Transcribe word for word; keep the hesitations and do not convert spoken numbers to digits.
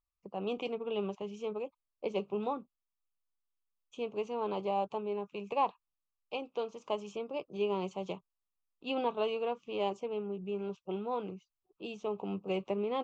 que también tiene problemas casi siempre, es el pulmón. Siempre se van allá también a filtrar. Entonces casi siempre llegan es allá. Y una radiografía se ve muy bien los pulmones y son como predeterminantes.